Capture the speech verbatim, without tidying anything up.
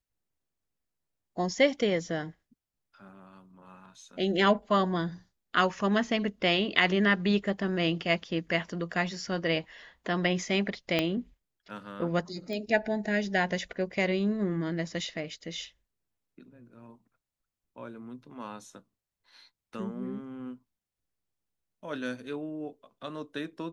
Com certeza. Ah, massa. Em Alfama. Alfama sempre tem. Ali na Bica também, que é aqui perto do Cais do Sodré, também sempre tem. Eu Aham. vou até ter que apontar as datas, porque eu quero ir em uma dessas festas. Que legal. Olha, muito massa. Uhum. Então, olha, eu anotei to